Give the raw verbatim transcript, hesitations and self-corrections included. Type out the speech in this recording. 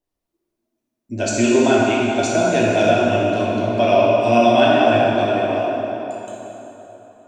D'estil romàntic, està ambientada en un entorn temperol a l'Alemanya de l'època medieval.